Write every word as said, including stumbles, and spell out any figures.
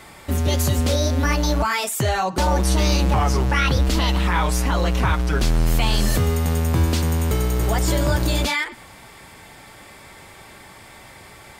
These bitches need money, Y S L, gold chain, Maserati, penthouse, helicopter, fame. What you looking at?